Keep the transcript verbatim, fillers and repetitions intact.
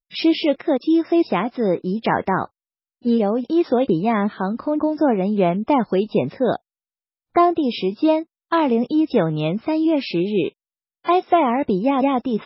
失事客机飞匣子已找到，已由伊索比亚航空工作人员带回检测。当地时间二零一九年三月十日，埃塞俄比亚亚的